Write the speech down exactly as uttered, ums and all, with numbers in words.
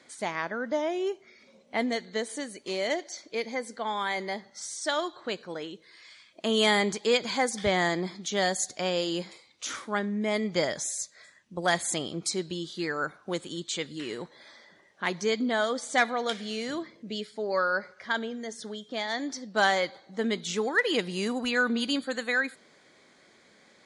Saturday and that this is it. It has gone so quickly, and it has been just a tremendous blessing to be here with each of you. I did know several of you before coming this weekend, but the majority of you we are meeting for the very